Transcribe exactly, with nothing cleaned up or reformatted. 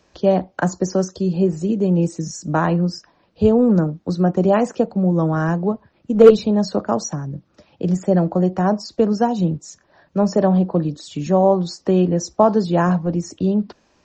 que é as pessoas que residem nesses bairros reúnam os materiais que acumulam água e deixem na sua calçada. Eles serão coletados pelos agentes. Não serão recolhidos tijolos, telhas, podas de árvores e entulhos.